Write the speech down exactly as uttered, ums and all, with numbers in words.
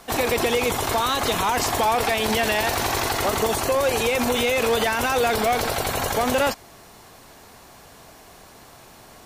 करके चलेगी। पाँच हार्स पावर का इंजन है और दोस्तों ये मुझे रोजाना लगभग पंद्रह